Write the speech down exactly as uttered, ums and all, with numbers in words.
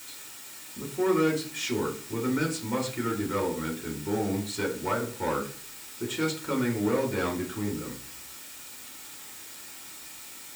The forelegs short, with immense muscular development and bone set wide apart, the chest coming well down between them.